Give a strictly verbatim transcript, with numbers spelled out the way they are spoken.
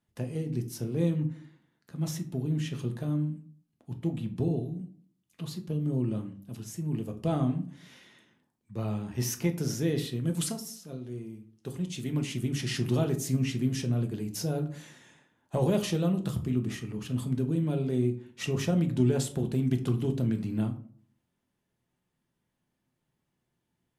תעד, לצלם כמה סיפורים שחלקם אותו גיבור לא סיפר מעולם. אבל שימו לב, הפעם, בהסקט הזה שמבוסס על תוכנית שבעים על שבעים ששודרה לציון שבעים שנה לגלי צה"ל, האורח שלנו תכפילו בשלוש. אנחנו מדברים על שלושה מגדולי הספורטאים בתולדות המדינה.